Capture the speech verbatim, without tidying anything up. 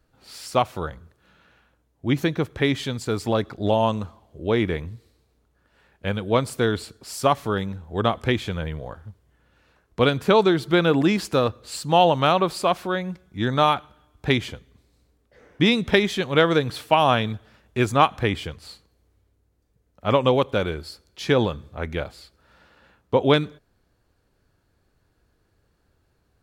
suffering. We think of patience as like long waiting, and that once there's suffering, we're not patient anymore. But until there's been at least a small amount of suffering, you're not patient. Being patient when everything's fine is not patience. I don't know what that is. Chilling, I guess. But when